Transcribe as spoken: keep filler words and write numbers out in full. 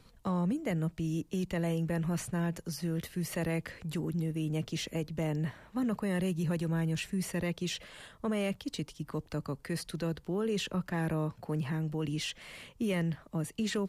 A mindennapi ételeinkben használt zöld fűszerek, gyógynövények is egyben. Vannak olyan régi hagyományos fűszerek is, amelyek kicsit kikoptak a köztudatból, és akár a konyhánkból is. Ilyen az izsop,